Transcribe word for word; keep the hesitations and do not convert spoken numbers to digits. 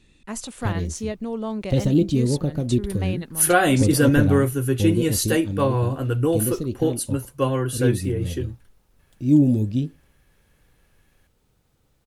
As to Franz, he had no longer any inducement to remain at Monte Cristo. Frame is a member of the Virginia State Bar and the Norfolk Portsmouth Bar Association.